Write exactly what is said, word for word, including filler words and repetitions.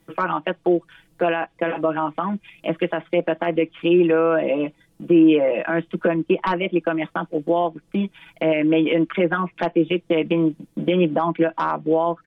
faire en fait pour coll- collaborer ensemble? Est-ce que ça serait peut-être de créer là euh, des euh, un sous-comité avec les commerçants pour voir aussi, euh, mais une présence stratégique bien, bien évidente là, à avoir